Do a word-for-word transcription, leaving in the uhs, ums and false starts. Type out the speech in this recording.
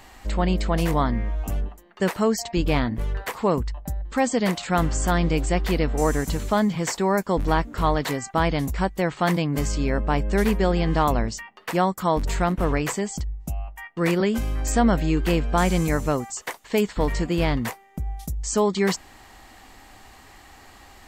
twenty twenty-one. The Post began, quote, President Trump signed executive order to fund historical black colleges. Biden cut their funding this year by thirty billion dollars. Y'all called Trump a racist? Really? Some of you gave Biden your votes, faithful to the end. Sold your